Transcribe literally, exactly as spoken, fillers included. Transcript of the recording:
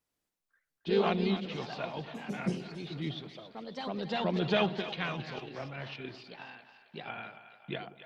Do unmute yourself and introduce yourself. From the Delphic, From the Delphic Council, Ramesh is, yeah, yeah, yeah.